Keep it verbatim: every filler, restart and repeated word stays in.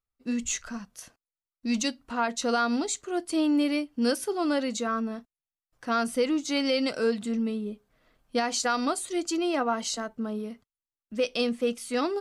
Üç kat. Vücut parçalanmış proteinleri nasıl onaracağını, kanser hücrelerini öldürmeyi, yaşlanma sürecini yavaşlatmayı ve enfeksiyonla